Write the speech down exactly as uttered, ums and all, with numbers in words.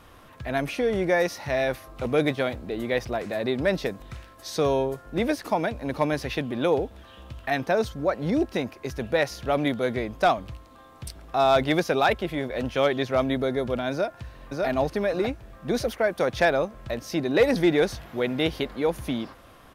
And I'm sure you guys have a burger joint that you guys like that I didn't mention. So leave us a comment in the comment section below and tell us what you think is the best Ramly burger in town. Uh, give us a like if you've enjoyed this Ramly Burger Bonanza, and ultimately do subscribe to our channel and see the latest videos when they hit your feed.